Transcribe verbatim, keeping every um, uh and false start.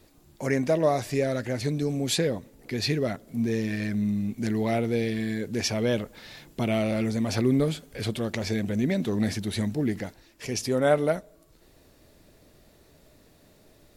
orientarlo hacia la creación de un museo que sirva de, de lugar de, de saber para los demás alumnos es otra clase de emprendimiento, una institución pública. Gestionarla